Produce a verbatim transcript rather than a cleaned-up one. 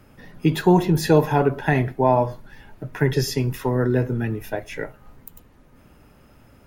He taught himself how to paint while apprenticing for a leather manufacturer.